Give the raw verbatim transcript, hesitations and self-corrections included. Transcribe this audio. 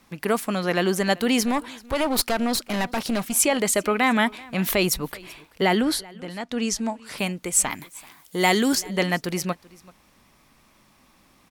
Micrófonos de la Luz del Naturismo, puede buscarnos en la página oficial de este programa en Facebook, La Luz del Naturismo Gente Sana. La Luz del Naturismo